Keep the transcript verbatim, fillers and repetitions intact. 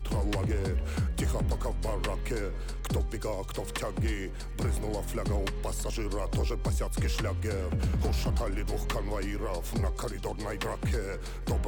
Траллагер, тихо пока в бараке. Кто в бегах, кто в тяге. Брызнула фляга у пассажира, тоже посядский шлягер. Ушатали двух конвоиров на коридорной драке. Добрый